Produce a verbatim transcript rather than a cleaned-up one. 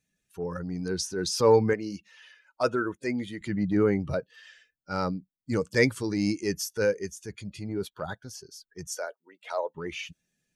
for. I mean, there's there's so many other things you could be doing, but um, you know, thankfully, it's the it's the continuous practices. It's that recalibration